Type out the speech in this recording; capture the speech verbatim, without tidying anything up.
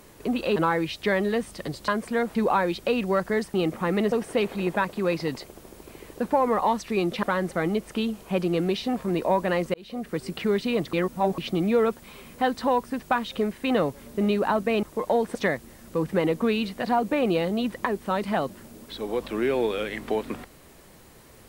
In the aid, an Irish journalist and Chancellor, two Irish aid workers, and Prime Minister safely evacuated. The former Austrian Chancellor Franz Warnitsky, heading a mission from the Organisation for Security and Cooperation in Europe, held talks with Bashkim Fino, the new Albanian, were also. Both men agreed that Albania needs outside help. So what the real uh, important